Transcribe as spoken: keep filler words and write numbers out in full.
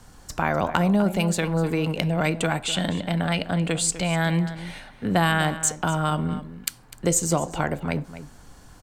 spiral. I know things are moving in the right direction, and I understand that um, this is all part of my